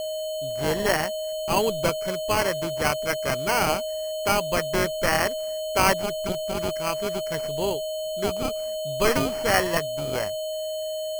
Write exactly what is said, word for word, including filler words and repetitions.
जेल्लै अ'ऊं दक्खन भारत दी यात्रा करना तां बड्डे पैर ताजी पीती दी काफी दी खुशबू मिगी बड़ी शैल लगदी ऐ।